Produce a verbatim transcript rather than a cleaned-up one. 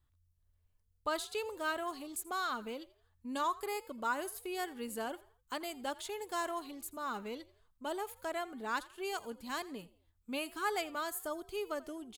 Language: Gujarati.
પશ્ચિમ ગારો હિલ્સમાં આવેલ નોકરેક બાયોસ્ફિયર રિઝર્વ અને દક્ષિણ ગારો હિલ્સમાં આવેલ બલફકરમ રાષ્ટ્રીય ઉદ્યાનને મેઘાલયમાં સૌથી વધુ